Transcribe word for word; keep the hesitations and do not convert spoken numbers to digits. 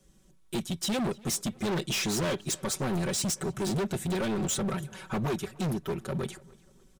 Эти темы постепенно исчезают из послания российского президента Федеральному собранию. Об этих и не только об этих